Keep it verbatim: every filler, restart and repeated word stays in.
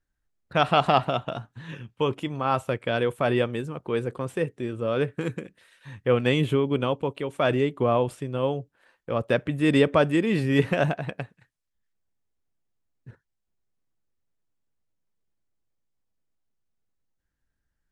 Pô, que massa, cara. Eu faria a mesma coisa, com certeza, olha. Eu nem julgo, não, porque eu faria igual, senão eu até pediria para dirigir.